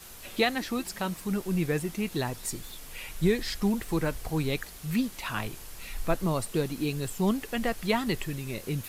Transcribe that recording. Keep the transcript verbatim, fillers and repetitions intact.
Jana Schulz kam von der Universität Leipzig. Hier stund vor das Projekt Vitae, was man aus der die irgende Sund und der Bjarnetünninge in